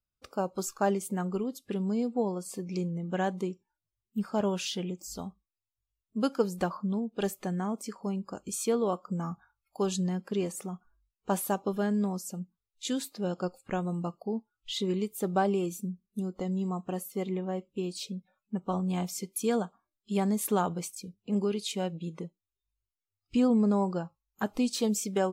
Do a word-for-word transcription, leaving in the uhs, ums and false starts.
опускались на грудь прямые волосы длинной бороды. Нехорошее лицо. Быков вздохнул, простонал тихонько и сел у окна в кожаное кресло, посапывая носом, чувствуя, как в правом боку шевелится болезнь, неутомимо просверливая печень, наполняя все тело пьяной слабостью и горечью обиды. «Пил много. А ты чем себя